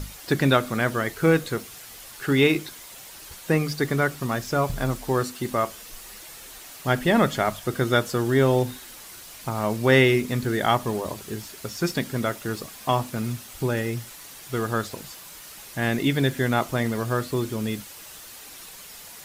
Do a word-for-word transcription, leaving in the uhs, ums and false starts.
to conduct whenever I could, to create things to conduct for myself, and of course keep up my piano chops, because that's a real uh, way into the opera world, is assistant conductors often play the rehearsals. And even if you're not playing the rehearsals, you'll need